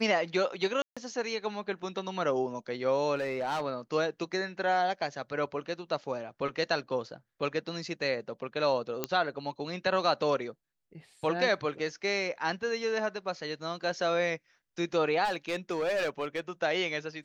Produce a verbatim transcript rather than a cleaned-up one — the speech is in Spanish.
Mira, yo, yo creo que ese sería como que el punto número uno, que yo le diga, ah, bueno, tú, tú quieres entrar a la casa, pero ¿por qué tú estás fuera? ¿Por qué tal cosa? ¿Por qué tú no hiciste esto? ¿Por qué lo otro? Tú sabes, como que un interrogatorio. ¿Por qué? Porque Exacto. es que antes de yo dejarte pasar, yo tengo que saber tu historial, quién tú eres, por qué tú estás ahí en esa situación.